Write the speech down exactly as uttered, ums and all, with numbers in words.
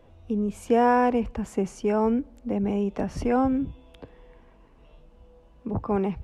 iniciar esta sesión de meditación, busca un espacio